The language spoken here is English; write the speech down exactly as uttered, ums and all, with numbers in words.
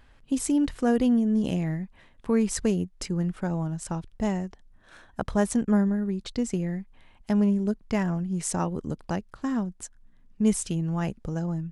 He seemed floating in the air, for he swayed to and fro on a soft bed. A pleasant murmur reached his ear, and when he looked down he saw what looked like clouds, misty and white below him.